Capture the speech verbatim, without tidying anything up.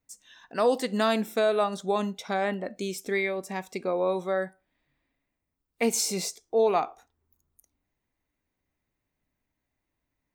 An altered nine furlongs, one turn that these three-year-olds have to go over. It's just all up.